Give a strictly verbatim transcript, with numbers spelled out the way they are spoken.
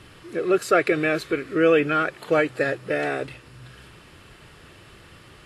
It looks like a mess, but it's really not quite that bad.